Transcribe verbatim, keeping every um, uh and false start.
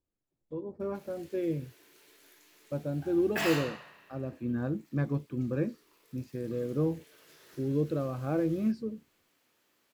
Todo fue bastante, bastante duro, pero a la final me acostumbré. Mi cerebro pudo trabajar en eso